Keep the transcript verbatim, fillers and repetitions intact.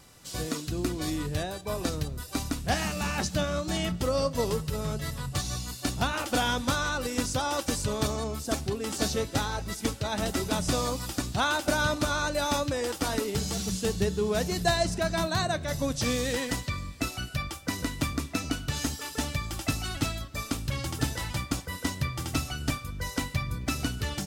Tendo e rebolando, elas estão me provocando. Abra a mala e solta o som. Se a polícia chegar, diz que o carro é do garçom. Abra a mala e aumenta aí. O C D do é de dez que a galera quer curtir.